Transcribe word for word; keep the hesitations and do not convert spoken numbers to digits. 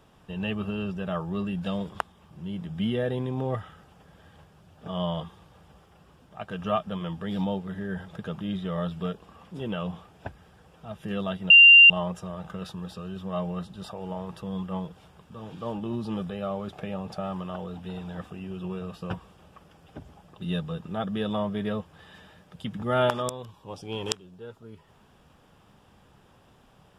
in neighborhoods that I really don't need to be at anymore, um, I could drop them and bring them over here, pick up these yards. But you know, I feel like, you know, long time customer, so just what I was, just hold on to them. Don't don't don't lose them if they always pay on time and always being there for you as well. So but yeah, but not to be a long video, but keep your grind on. Once again, it is definitely